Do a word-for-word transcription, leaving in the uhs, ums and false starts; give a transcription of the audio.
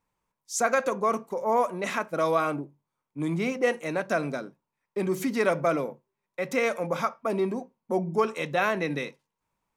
sagato gorko o nehat rawandu no jiiɗen e natal ngal e ndu fijira balo ete ombo haɓɓani ndu ɓoggol e daande nde.